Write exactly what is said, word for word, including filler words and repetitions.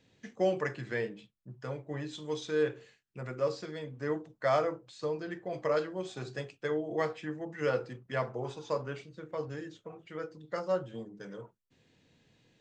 que compra que vende. Então, com isso, você, na verdade, você vendeu para o cara a opção dele comprar de você. Você tem que ter o, o ativo objeto. E, e a bolsa só deixa você fazer isso quando tiver tudo casadinho, entendeu?